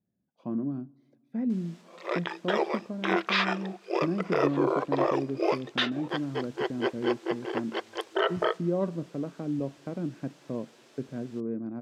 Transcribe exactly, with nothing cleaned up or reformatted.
خانومم، ولی احساس میکنم که نه اینکه دانش کمتری داشته باشم، نه اینکه مهارت کمتری داشته باشم، بسیار مثلا خلاقترن حتی به تجربه من.